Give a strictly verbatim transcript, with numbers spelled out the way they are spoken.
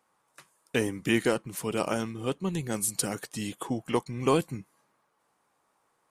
Im Biergarten vor der Alm hört man den ganzen Tag die Kuhglocken läuten.